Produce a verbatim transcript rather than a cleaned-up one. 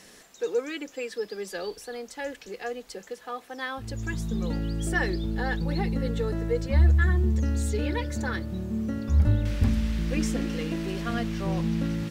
But we're really pleased with the results, and in total it only took us half an hour to press them all. So uh, we hope you've enjoyed the video, and see you next time. Recently the Hydro